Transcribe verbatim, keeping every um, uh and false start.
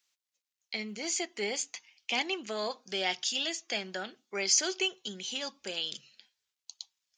Endocyst can involve the Achilles tendon, resulting in heel pain.